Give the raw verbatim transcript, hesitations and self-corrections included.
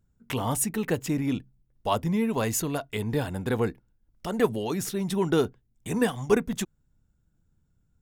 Classical കച്ചേരിയിൽ പതിനേഴ് വയസ്സുള്ള എന്റെ അനന്തരവൾ തന്റെ വോയിസ് റേഞ്ച് കൊണ്ട് എന്നെ അമ്പരപ്പിച്ചു.